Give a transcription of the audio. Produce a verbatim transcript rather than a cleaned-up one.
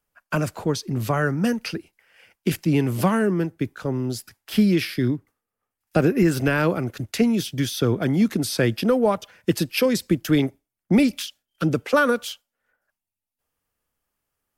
And of course, environmentally, if the environment becomes the key issue that it is now and continues to do so, and you can say, do you know what? It's a choice between meat and the planet.